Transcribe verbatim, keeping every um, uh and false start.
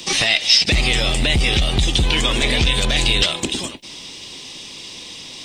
Facts. Back it up, back it up. Two, two, three gon' make a nigga back it up.